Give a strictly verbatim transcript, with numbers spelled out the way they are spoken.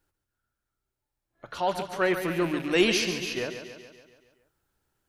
A call to pray for your relationship.